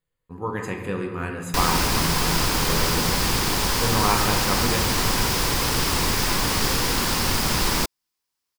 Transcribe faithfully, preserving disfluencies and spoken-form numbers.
We're going to take Philly minus five. In the last matchup again.